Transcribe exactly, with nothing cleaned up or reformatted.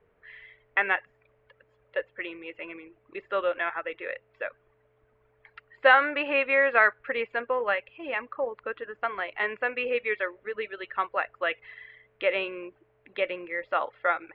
and that's that's pretty amazing. I mean, we still don't know how they do it. So some behaviors are pretty simple, like, hey, I'm cold, go to the sunlight, and some behaviors are really, really complex, like getting getting yourself from